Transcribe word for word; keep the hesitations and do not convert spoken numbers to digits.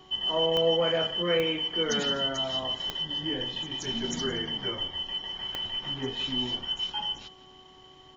Oh, what a brave girl. Yes, she's such a brave girl. Yes, you are.